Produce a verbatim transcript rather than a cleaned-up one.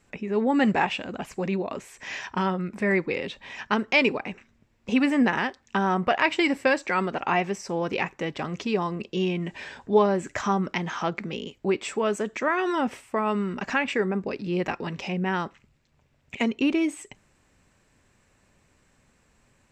He's a woman basher. That's what he was. Um, very weird. Um, anyway, he was in that. Um, but actually the first drama that I ever saw the actor Jung Ki-young in was Come and Hug Me, which was a drama from, I can't actually remember what year that one came out. And it is...